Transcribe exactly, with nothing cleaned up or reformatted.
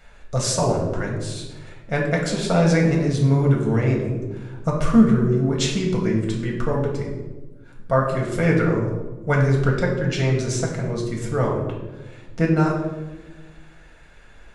A sullen prince, and exercising in his mode of reigning a prudery which he believed to be probity, Barkilphedro, when his protector James the Second was dethroned, did not